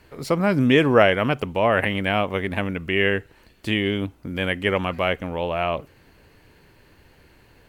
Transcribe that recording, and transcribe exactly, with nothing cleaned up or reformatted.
Sometimes mid-ride, I'm at the bar hanging out, fucking having a beer, too, and then I get on my bike and roll out.